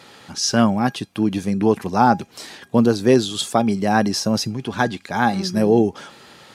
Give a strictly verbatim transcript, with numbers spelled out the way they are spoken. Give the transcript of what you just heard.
A ação, a atitude vem do outro lado, quando às vezes os familiares são assim muito radicais, uhum. né? Ou